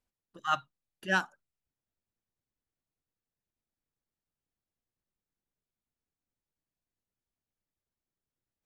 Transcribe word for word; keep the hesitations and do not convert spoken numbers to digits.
तो आप क्या?